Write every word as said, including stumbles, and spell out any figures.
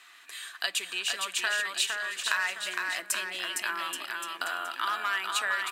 A traditional, a traditional church. church. I've been I've attending um, um, uh, online church